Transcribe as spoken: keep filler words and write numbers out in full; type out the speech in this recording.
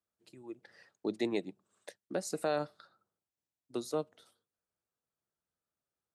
وال- والدنيا دي. بس ف بالظبط.